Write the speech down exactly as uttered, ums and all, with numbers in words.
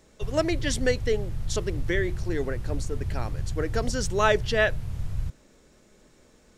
Let me just make thing, something very clear when it comes to the comments. When it comes to this live chat,